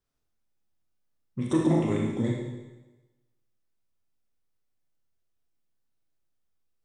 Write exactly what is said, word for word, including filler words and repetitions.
みっかかんとかよくね？